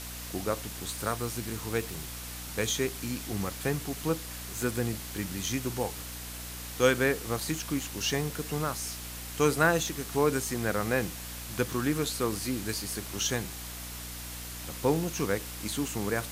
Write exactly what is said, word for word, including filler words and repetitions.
когато пострада за греховете ни. Беше и умъртвен по плът, за да ни приближи до Бога. Той бе във всичко изкушен като нас. Той знаеше какво е да си наранен, да проливаш сълзи, да си съкрушен. Напълно човек, Исус умря в